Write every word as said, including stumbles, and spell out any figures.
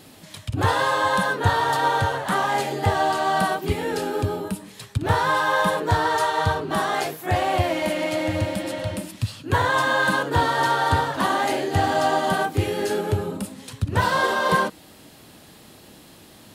Mama, I love you. Mama, my friend. Mama, I love you. Mama.